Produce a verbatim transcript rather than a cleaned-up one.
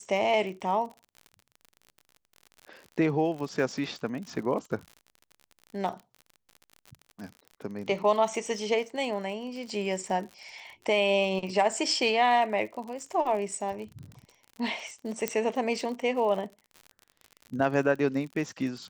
mistério e tal. Terror você assiste também? Você gosta? Não. É, também não. Terror não assisto de jeito nenhum, nem de dia, sabe? Tem... Já assisti a American Horror Story, sabe? Mas não sei se é exatamente um terror, né? Na verdade, eu nem pesquiso